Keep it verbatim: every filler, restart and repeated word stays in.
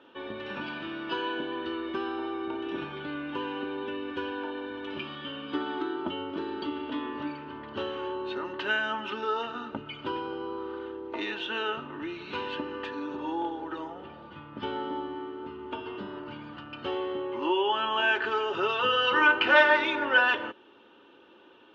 Sometimes love is a reason to hold on, blowing like a hurricane right now.